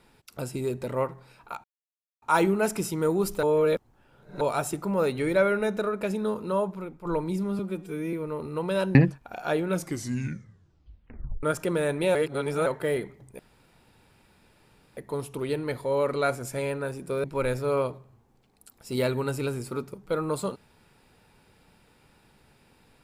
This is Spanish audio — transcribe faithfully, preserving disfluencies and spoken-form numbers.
así de terror. Hay unas que sí me gustan, o así como de yo ir a ver una de terror casi no, no, por, por lo mismo eso que te digo, no, no me dan, ¿eh? Hay unas que sí, unas que me dan miedo, ok, construyen mejor las escenas y todo, por eso sí, algunas sí las disfruto, pero no son